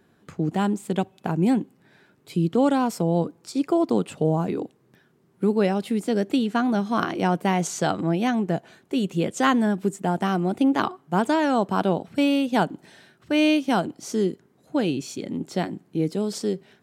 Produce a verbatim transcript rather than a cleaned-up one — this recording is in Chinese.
부담스럽다면 뒤돌아서 찍어도 좋아요。如果要去这个地方的话，要在什么样的地铁站呢？不知道大家有没有听到？ 맞아요, 바로 회현。회현是会贤站，也就是